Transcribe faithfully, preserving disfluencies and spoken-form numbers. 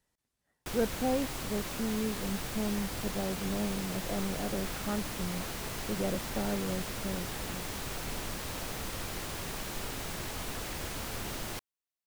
Replace the keys and pin to those name with any other consonant to get a Star Wars character.